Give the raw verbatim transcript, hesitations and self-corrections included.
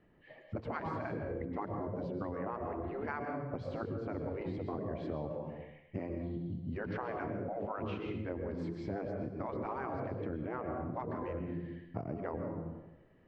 That's why I said, we talked about this early on, when you have a certain set of beliefs about yourself and you're trying to overachieve them with success, those dials get turned down. Look, I mean, uh, you know,